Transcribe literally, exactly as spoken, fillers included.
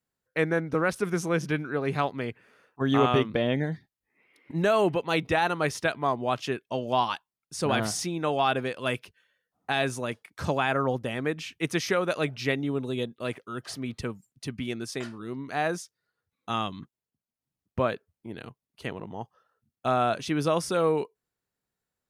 And then the rest of this list didn't really help me. Were you um, a Big Banger? No, but my dad and my stepmom watch it a lot. So uh. I've seen a lot of it like as like collateral damage. It's a show that like genuinely like irks me to to be in the same room as. Um, but, you know, can't win them all. Uh, she was also